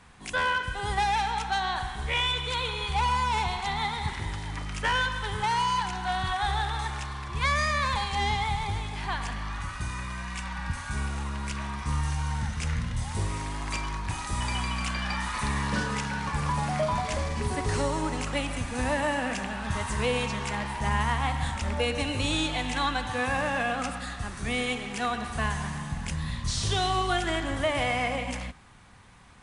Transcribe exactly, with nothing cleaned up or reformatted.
Crazy girl that's raging outside. Oh, baby, me and all my girls are bringing on the fire. Show a little leg.